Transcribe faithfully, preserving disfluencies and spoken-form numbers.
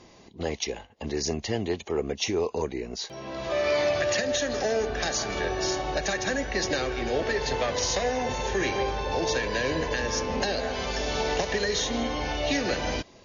nature and is intended for a mature audience. Attention all passengers. The Titanic is now in orbit above Sol three, also known as Earth. Population human.